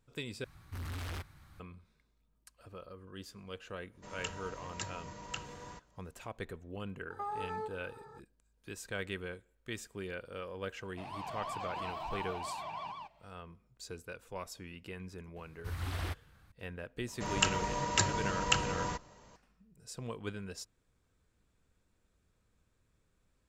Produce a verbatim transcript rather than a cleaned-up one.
Something you said um, of, a, of a recent lecture I, I heard on um, on the topic of wonder, and uh, this guy gave a basically a, a lecture where he, he talks about, you know, Plato's um, says that philosophy begins in wonder, and that basically, you know, in, in, our, in our somewhat within this